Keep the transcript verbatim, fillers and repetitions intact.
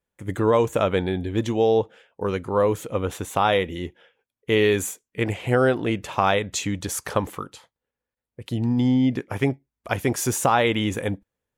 the growth of an individual or the growth of a society is inherently tied to discomfort. Like you need, I think, I think societies and